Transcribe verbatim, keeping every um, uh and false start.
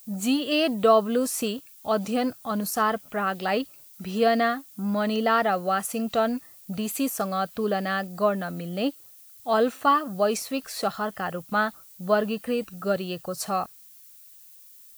जिएडब्ल्युसी अध्ययनअनुसार प्रागलाई Vienna, Manila र Washington डिसीसँग तुलना गर्न मिल्ने अल्फा वैश्विक सहरका रूपमा वर्गीकृत गरिएको छ।